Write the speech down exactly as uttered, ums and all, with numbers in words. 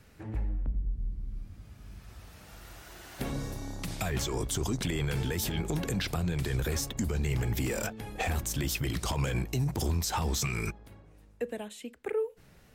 Also zurücklehnen, lächeln und entspannen, den Rest übernehmen wir. Herzlich willkommen in Brunshausen. Überraschung, Bru.